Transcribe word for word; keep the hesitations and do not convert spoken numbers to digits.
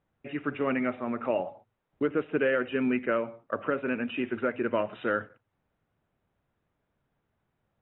Thank you for joining us on the call. With us today are Jim Lico, our President and Chief Executive Officer,